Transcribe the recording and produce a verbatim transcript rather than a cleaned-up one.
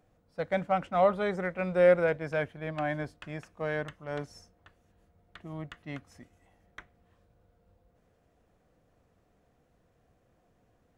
second function also is written there, that is actually minus t square plus two t c.